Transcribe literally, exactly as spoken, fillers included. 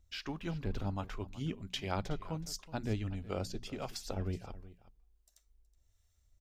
Studium der Dramaturgie und Theaterkunst an der University of Surrey ab.